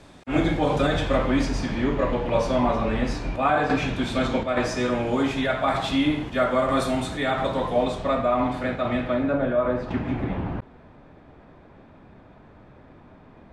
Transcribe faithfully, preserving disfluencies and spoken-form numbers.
Muito importante para a Polícia Civil, para a população amazonense. Várias instituições compareceram hoje e a partir de agora nós vamos criar protocolos para dar um enfrentamento ainda melhor a esse tipo de crime.